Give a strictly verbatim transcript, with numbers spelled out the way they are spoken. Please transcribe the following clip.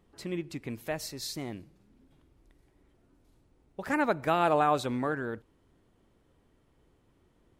opportunity to confess his sin. What kind of a God allows a murderer